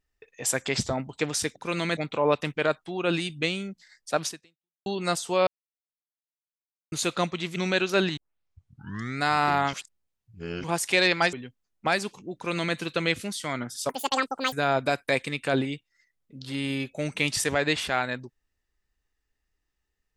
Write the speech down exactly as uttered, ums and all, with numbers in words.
essa questão, porque você cronometra, controla a temperatura ali bem, sabe, você tem tudo na sua, no seu campo de números ali. Na Entendi. churrasqueira é mais, mas o, o cronômetro também funciona. Você só precisa pegar um pouco mais da, da técnica ali de com quem você vai deixar, né? Do